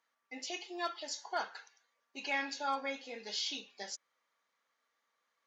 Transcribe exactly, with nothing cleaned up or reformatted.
and taking up his crook, began to awaken the sheep that